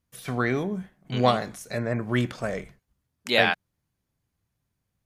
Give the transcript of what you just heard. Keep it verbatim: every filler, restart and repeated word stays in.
through mm-hmm. once and then replay. Yeah. Like,